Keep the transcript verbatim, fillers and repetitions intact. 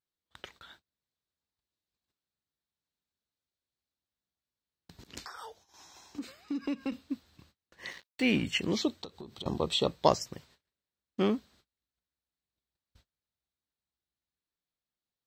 Ты, че, ну что ты такой прям вообще опасный? М?